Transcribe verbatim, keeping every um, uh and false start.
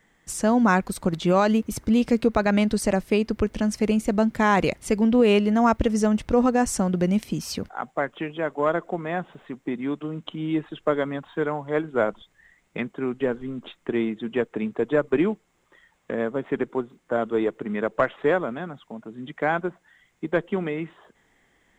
Marcos Cordioli explica que o pagamento será feito por transferência bancária. Segundo ele, não há previsão de prorrogação do benefício. A partir de agora começa-se o período em que esses pagamentos serão realizados. Entre o dia vinte e três e o dia trinta de abril, eh, vai ser depositado aí a primeira parcela, né, nas contas indicadas, e daqui a um mês